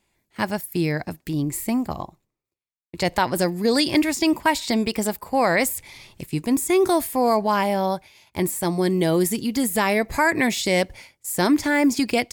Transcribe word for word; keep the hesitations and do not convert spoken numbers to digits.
have a fear of being single? Which I thought was a really interesting question because, of course, if you've been single for a while and someone knows that you desire partnership, sometimes you get